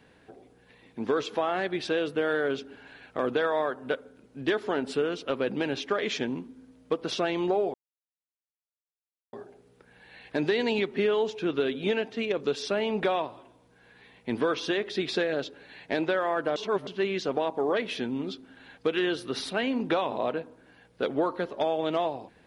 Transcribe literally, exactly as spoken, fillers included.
In verse five, he says there is, or there are d- differences of administration, but the same Lord. And then he appeals to the unity of the same God. In verse six, he says, and there are diversities of operations, but it is the same God that worketh all in all.